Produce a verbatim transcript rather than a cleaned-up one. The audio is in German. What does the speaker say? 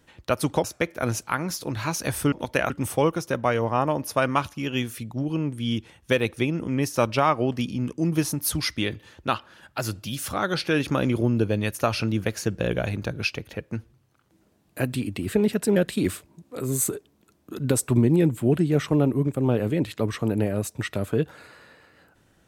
Dazu kommt der Aspekt eines Angst- und Hasserfüllung der alten Volkes der Bajoraner und zwei machtgierige Figuren wie Vedek Win und Mister Jaro, die ihnen unwissend zuspielen. Na, also die Frage stelle ich mal in die Runde, wenn jetzt da schon die Wechselbelger hintergesteckt hätten. Ja, die Idee finde ich ja ziemlich kreativ. Also es, das Dominion wurde ja schon dann irgendwann mal erwähnt, ich glaube schon in der ersten Staffel.